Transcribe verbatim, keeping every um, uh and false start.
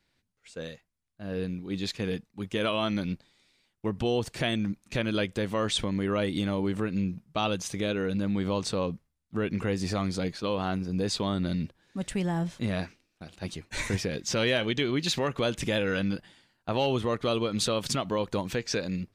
per se. And we just kind of, we get on, and we're both kind kind of like diverse when we write. You know, we've written ballads together, and then we've also written crazy songs like Slow Hands and this one, and which we love. Yeah, well, thank you, appreciate it. So yeah, we do. We just work well together, and I've always worked well with him. So if it's not broke, don't fix it. And